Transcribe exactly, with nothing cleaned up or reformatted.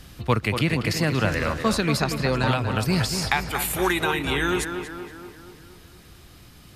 Porque quieren que sea duradero. José Luis Astreola. Hola, buenos días.